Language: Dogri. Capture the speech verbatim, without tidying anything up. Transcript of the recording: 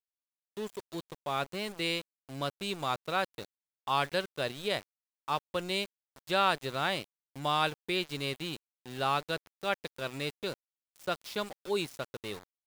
तुस उत्पादें दे मती मात्तरा च ऑर्डर करियै अपने ज्हाज राहें माल भेजने दी लागत घट्ट करने च सक्षम होई सकदे ओ।